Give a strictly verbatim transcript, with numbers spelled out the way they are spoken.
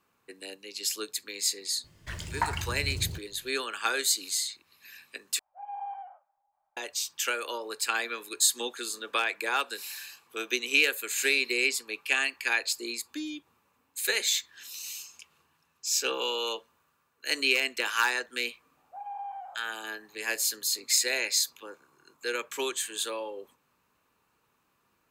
And then they just looked at me and says, we've got plenty of experience. We own houses and catch trout all the time. We've got smokers in the back garden. We've been here for three days and we can't catch these beep fish. So in the end they hired me and we had some success, but their approach was all